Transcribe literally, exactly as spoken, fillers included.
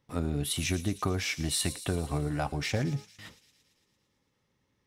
Euh, si je décoche les secteurs euh, La Rochelle,